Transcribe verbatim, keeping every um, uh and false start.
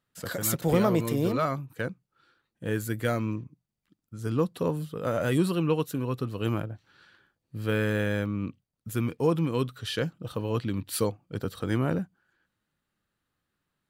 סיפורים אמיתיים? כן. זה גם, זה לא טוב, היוזרים לא רוצים לראות את הדברים האלה. וזה מאוד מאוד קשה לחברות למצוא את התכנים האלה.